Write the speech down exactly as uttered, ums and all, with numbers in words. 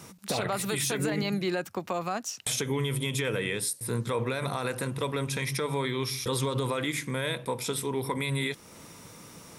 Trzeba tak, z wyprzedzeniem bilet kupować. Szczególnie w niedzielę jest ten problem, ale ten problem częściowo już rozładowaliśmy poprzez uruchomienie